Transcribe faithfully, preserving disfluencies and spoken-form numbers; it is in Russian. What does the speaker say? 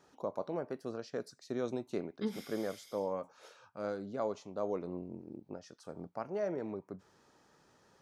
а потом опять возвращаются к серьезной теме. То есть, например, что э, я очень доволен, значит, своими парнями, мы